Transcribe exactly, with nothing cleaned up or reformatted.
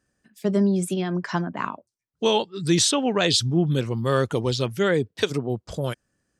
for the museum come about? Well, the Civil Rights Movement of America was a very pivotal point